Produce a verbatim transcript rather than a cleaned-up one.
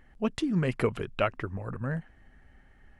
What do you make of it, Doctor Mortimer?